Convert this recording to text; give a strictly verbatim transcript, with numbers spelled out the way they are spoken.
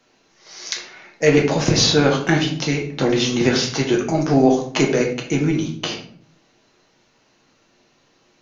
Elle est professeure invitée dans les universités de Hambourg, Québec et Munich.